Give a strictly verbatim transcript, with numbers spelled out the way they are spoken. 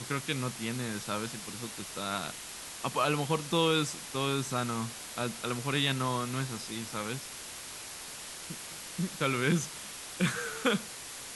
creo que no tiene, ¿sabes? Y por eso te está... A, a lo mejor todo es, todo es sano. A, a lo mejor ella no, no es así, ¿sabes? Tal vez.